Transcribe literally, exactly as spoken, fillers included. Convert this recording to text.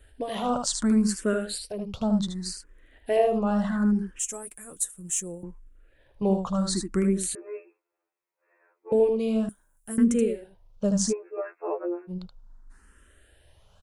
My heart springs first and plunges, ere my hand strike out from shore. More close it brings to me, more near and dear than seems my fatherland.